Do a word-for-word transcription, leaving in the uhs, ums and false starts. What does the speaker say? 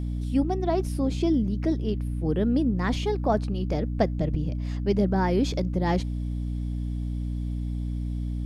Human rights social legal aid forum में national coordinator पद पर भी है। विदर्भ आयुष अंतर्राष्ट्रीय